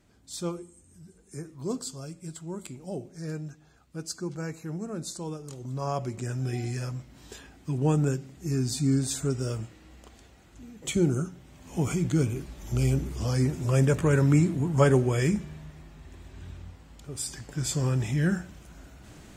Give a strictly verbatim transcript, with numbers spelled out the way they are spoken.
So it looks like it's working. Oh, and let's go back here. I'm going to install that little knob again, the, um, the one that is used for the tuner. Oh, hey, good. It lined, lined up right on me right away. I'll stick this on here.